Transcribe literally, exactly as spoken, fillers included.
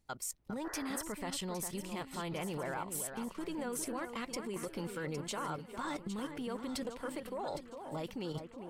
LinkedIn has professionals you can't find anywhere else, including those who aren't actively looking for a new job, but might be open to the perfect role, like me.